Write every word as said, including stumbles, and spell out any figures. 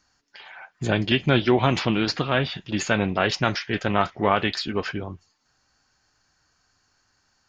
Sein Gegner Johann von Österreich ließ seinen Leichnam später nach Guadix überführen.